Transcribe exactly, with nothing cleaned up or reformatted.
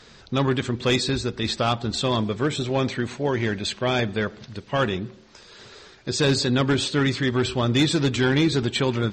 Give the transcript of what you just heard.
a number of different places that they stopped and so on. But verses one through four here describe their departing. It says in Numbers thirty-three verse one, "These are the journeys of the children of